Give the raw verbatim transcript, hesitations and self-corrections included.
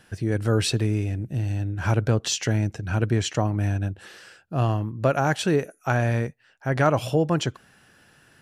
you adversity and, and how to build strength and how to be a strong man. And, um, but actually I, I got a whole bunch of